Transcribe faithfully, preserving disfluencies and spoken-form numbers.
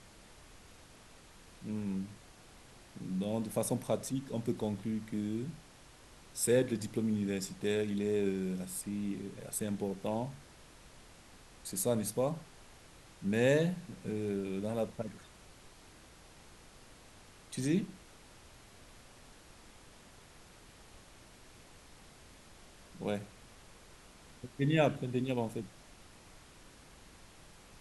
Hmm. Donc, de façon pratique, on peut conclure que certes, le diplôme universitaire, il est euh, assez, euh, assez important, c'est ça, n'est-ce pas? Mais euh, dans la pratique, tu dis? Ouais. Indéniable, indéniable en fait.